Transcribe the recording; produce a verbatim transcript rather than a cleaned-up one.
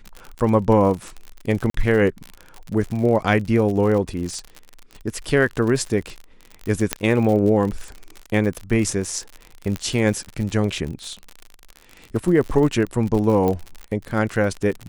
from above and compare it with more ideal loyalties. Its characteristic is its animal warmth and its basis in chance conjunctions. If we approach it from below and contrast it